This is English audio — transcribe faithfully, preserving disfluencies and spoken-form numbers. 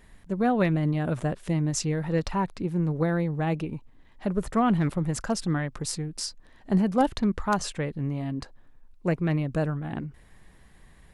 The railway mania of that famous year had attacked even the wary Raggy, had withdrawn him from his customary pursuits, and had left him prostrate in the end, like many a better man.